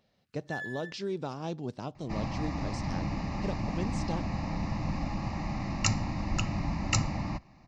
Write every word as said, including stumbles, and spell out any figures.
Get that luxury vibe without the luxury price tag. Hit up Quince dot com.